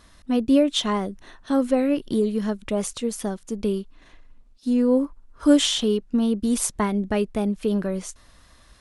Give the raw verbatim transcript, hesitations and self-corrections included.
My dear child, how very ill you have dressed yourself today, you whose shape may be spanned by ten fingers.